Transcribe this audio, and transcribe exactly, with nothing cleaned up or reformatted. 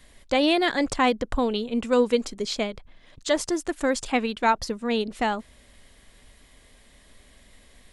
Diana untied the pony and drove into the shed, just as the first heavy drops of rain fell.